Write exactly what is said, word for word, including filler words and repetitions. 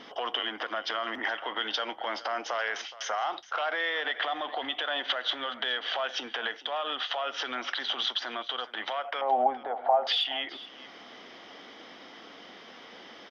Portul Internațional Mihail Cogălnicianu Constanța S A, care reclamă comiterea infracțiunilor de fals intelectual, fals în înscrisul sub semnătură privată, uz de fals și